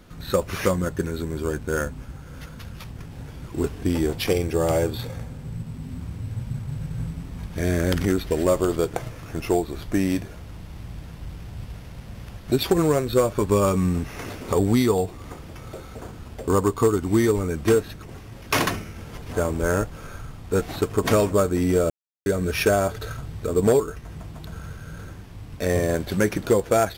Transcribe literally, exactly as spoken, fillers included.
self-propel mechanism is right there with the uh, chain drives. And here's the lever that controls the speed. This one runs off of um, a wheel, a rubber-coated wheel and a disc down there that's uh, propelled by the uh, on the shaft of the motor. And to make it go faster,